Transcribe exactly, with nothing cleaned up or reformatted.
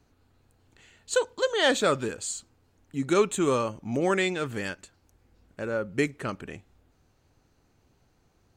So let me ask y'all this. You go to a morning event at a big company.